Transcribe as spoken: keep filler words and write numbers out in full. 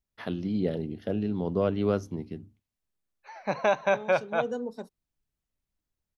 بيحليه يعني، بيخلي الموضوع ليه وزن كده. اه عشان هو دمه خفيف.